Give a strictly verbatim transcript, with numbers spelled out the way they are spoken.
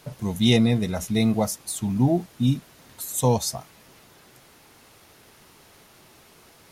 Proviene de las lenguas zulú y xhosa.